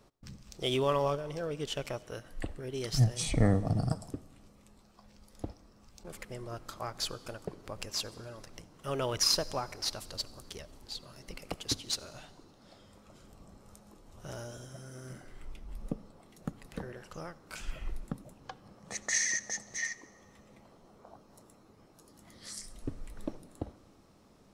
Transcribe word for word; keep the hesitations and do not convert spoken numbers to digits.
Yeah, you want to log on here? We could check out the radius yeah, thing. Sure, why not? I don't know if command block clocks work on a Bukkit server. I don't think they... Oh no, it's set block and stuff doesn't work yet. So I think I could just use a... Uh, comparator clock.